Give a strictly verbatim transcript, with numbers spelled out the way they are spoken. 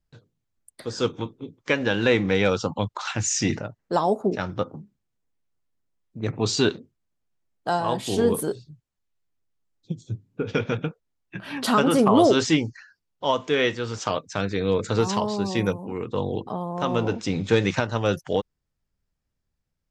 不是不跟人类没有什么关系的，老虎，讲的也不是老呃，狮虎，子，它是长颈鹿。草食性。哦，对，就是长长颈鹿，它是草食性的哺哦乳动物。它们的哦颈椎，你看它们脖